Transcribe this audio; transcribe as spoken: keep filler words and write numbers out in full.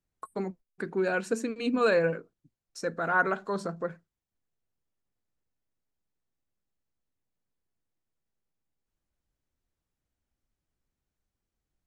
como que cuidarse a sí mismo de separar las cosas, pues.